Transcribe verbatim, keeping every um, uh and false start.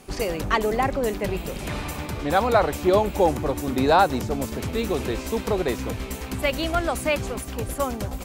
sucede a lo largo del territorio. Miramos la región con profundidad y somos testigos de su progreso. Seguimos los hechos que son